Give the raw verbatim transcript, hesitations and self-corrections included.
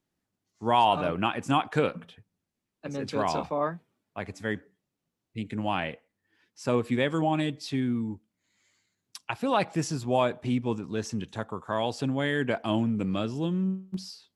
Raw um, though, not it's not cooked. I'm into it so far. Like it's very pink and white. So if you've ever wanted to, I feel like this is what people that listen to Tucker Carlson wear to own the Muslims.